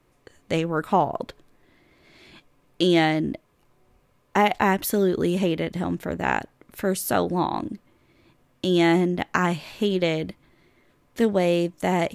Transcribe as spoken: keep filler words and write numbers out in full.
they were called. And I absolutely hated him for that for so long. And I hated the way that